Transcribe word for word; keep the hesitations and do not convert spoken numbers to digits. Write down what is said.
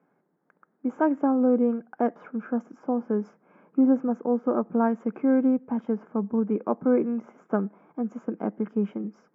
Besides downloading apps from trusted sources, users must also apply security patches for both the operating system and system applications.